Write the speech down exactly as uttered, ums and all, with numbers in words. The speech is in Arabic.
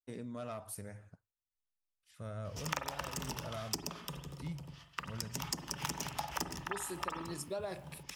يا اما العب سباحه. فقلنا بقى ايه العب، دي ولا دي؟ بص انت بالنسبه لك